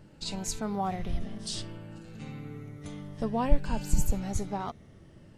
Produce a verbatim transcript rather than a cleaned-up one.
from water damage. The WaterCop system has about